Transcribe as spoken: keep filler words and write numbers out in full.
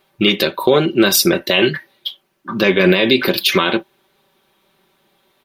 Ni tako nasmeten, da ga ne bi krčmar